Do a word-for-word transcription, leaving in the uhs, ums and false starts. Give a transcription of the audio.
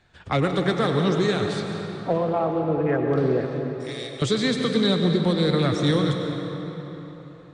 Alberto, ¿qué tal? Buenos días. Hola, buenos días, buenos días. No sé si esto tiene algún tipo de relación.